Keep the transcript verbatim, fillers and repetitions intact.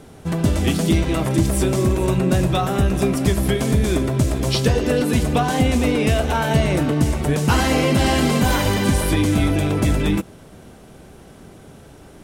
Ich ging auf dich zu und ein Wahnsinnsgefühl stellte sich bei mir ein. Für eine Nacht ist sie nur geblieben.